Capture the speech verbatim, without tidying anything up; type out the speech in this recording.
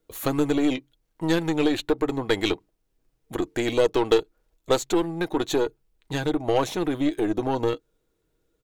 chef എന്ന നിലയിൽ ഞാൻ നിങ്ങളെ ഇഷ്ടപ്പെടുന്നുണ്ടെങ്കിലും വൃത്തിയില്ലാത്തോണ്ട് റെസ്റ്റോറന്റിനെ കുറിച്ച് ഞാനൊരു മോശം റിവ്യൂ എഴുതുമോന്ന്